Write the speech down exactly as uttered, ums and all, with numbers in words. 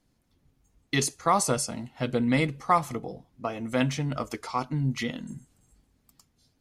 Its processing had been made profitable by invention of the cotton gin.